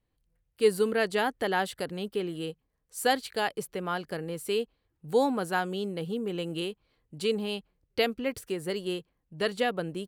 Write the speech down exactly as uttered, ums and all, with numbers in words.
کہ زمرہ جات تلاش کرنے کے لیے سرچ کا استعمال کرنے سے وہ مضامین نہیں ملیں گے جنہیں ٹیمپلیٹس کے ذریعے درجہ بندی